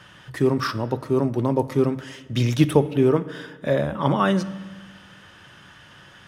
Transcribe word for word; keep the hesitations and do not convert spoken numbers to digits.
Bakıyorum, şuna bakıyorum, buna bakıyorum, bilgi topluyorum. Ee, ama aynı